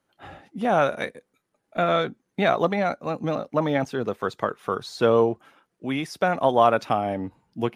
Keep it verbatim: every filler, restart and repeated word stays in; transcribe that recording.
Yeah, I, uh, yeah. Let me, a- let me let me answer the first part first. So we spent a lot of time looking